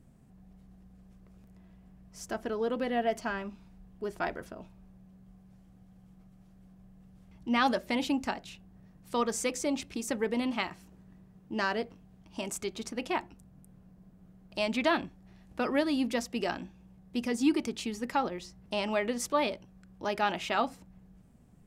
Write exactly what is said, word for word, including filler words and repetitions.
Stuff it a little bit at a time with fiberfill. Now the finishing touch. Fold a six inch piece of ribbon in half. Knot it, hand stitch it to the cap. And you're done. But really you've just begun, because you get to choose the colors and where to display it, like on a shelf,